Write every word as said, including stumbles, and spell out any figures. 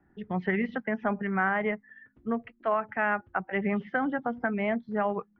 com o serviço de atenção primária no que toca à prevenção de afastamentos e ao